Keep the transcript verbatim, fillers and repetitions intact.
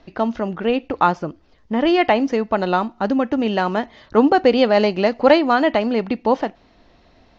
become from great to awesome. நிறைய time save பண்ணலாம். அது மட்டும் இல்லாமல் ரொம்ப பெரிய வேலைகளை குறைவான டைமில் எப்படி பர்ஃபெக்ட்